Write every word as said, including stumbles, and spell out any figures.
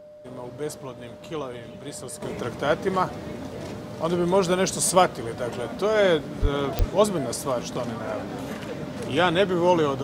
U besplodnim, kilavim briselskim traktatima, onda bi možda nešto shvatili. Dakle, to je ozbiljna stvar što oni najavljuju. Ja ne bih volio da